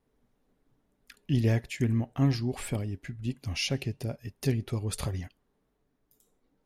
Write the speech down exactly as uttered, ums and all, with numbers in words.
Il est actuellement un jour férié public dans chaque État et territoire australien.